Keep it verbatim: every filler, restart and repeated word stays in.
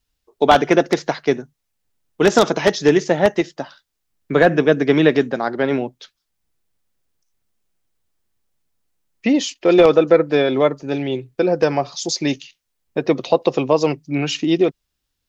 وبعد كده بتفتح كده، ولسه ما فتحتش، ده لسه هتفتح. بجد بجد جميله جدا، عجباني موت. فيش بتقول لي هو ده البرد الورد ده لمين؟ قلت لها ده مخصوص ليكي، انت بتحطه في الفازه ما تدنوش في ايدي.